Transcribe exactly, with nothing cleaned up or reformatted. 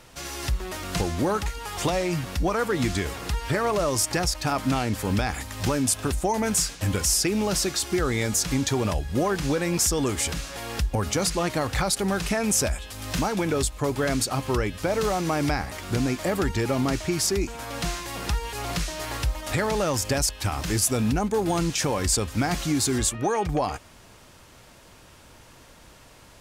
For work, play, whatever you do, Parallels Desktop nine for Mac blends performance and a seamless experience into an award-winning solution. Or just like our customer Ken said, my Windows programs operate better on my Mac than they ever did on my P C. Parallels Desktop is the number one choice of Mac users worldwide.